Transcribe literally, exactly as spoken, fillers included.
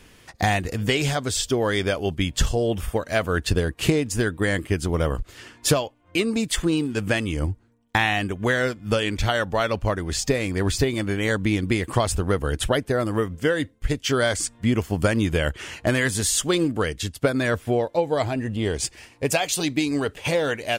And they have a story that will be told forever to their kids, their grandkids, or whatever. So in between the venue and where the entire bridal party was staying, they were staying at an Airbnb across the river. It's right there on the river. Very picturesque, beautiful venue there. And there's a swing bridge. It's been there for over one hundred years. It's actually being repaired at